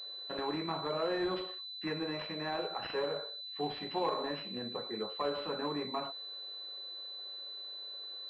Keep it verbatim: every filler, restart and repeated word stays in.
Los neurismas verdaderos tienden en general a ser fusiformes, mientras que los falsos neurismas